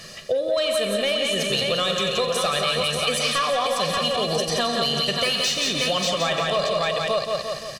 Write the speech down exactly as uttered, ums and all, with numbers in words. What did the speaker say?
Always amazes me when I do book signings is how often people will tell me that they too want to write a book.